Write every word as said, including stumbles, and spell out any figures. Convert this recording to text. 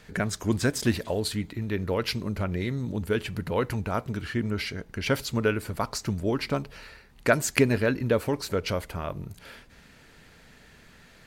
ganz grundsätzlich aussieht in den deutschen Unternehmen und welche Bedeutung datengetriebene Geschäftsmodelle für Wachstum, Wohlstand ganz generell in der Volkswirtschaft haben.